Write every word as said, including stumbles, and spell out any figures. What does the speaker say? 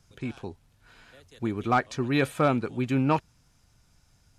people. We would like to reaffirm that we do not